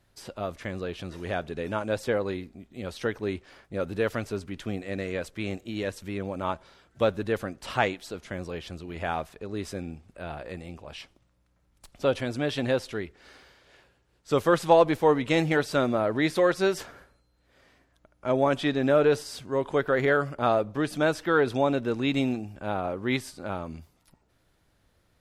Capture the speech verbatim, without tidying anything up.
of translations we have today, not necessarily, you know, strictly, you know, the differences between N A S B and E S V and whatnot, but the different types of translations that we have, at least in uh, in English. So transmission history. So first of all, before we begin, here's some uh, resources. I want you to notice real quick right here, uh, Bruce Metzger is one of the leading uh, res- um,